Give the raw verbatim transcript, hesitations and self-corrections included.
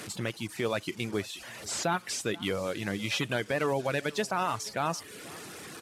is to make you feel like your English sucks, that you're, you know, you should know better or whatever, just ask. Ask